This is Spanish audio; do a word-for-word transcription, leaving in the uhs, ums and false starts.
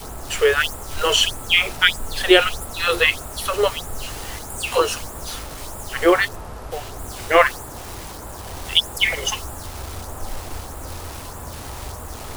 su edad. No sé qué serían los sentidos de estos movimientos con sus mayores o menores.